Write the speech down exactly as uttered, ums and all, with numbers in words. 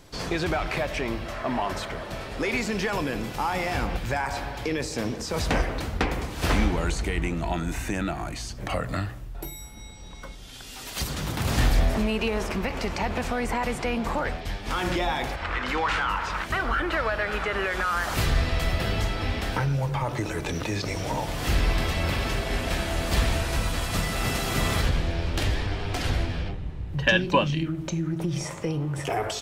is about catching a monster. Ladies and gentlemen, I am that innocent suspect. You are skating on thin ice, partner. The media has convicted Ted before he's had his day in court. I'm gagged, and you're not. I wonder whether he did it or not. I'm more popular than Disney World. Ted Bundy. Did you do these things? Absolutely.